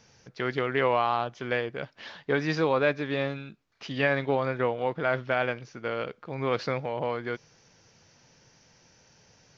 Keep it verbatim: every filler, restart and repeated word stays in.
九九六啊之类的。尤其是我在这边体验过那种 work-life balance 的工作生活后，就